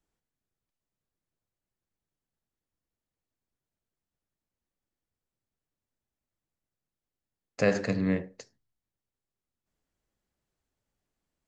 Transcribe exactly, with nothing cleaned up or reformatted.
ثلاث كلمات.